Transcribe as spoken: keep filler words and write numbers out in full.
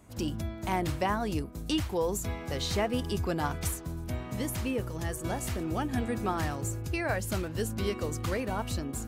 and value equals the Chevy Equinox. This vehicle has less than one hundred miles. Here are some of this vehicle's great options: